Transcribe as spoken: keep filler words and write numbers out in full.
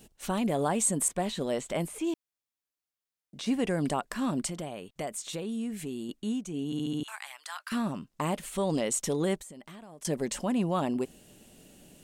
Find a licensed specialist and see Juvederm dot com today. That's J U V E D E R M dot com. Add fullness to lips in adults over twenty-one with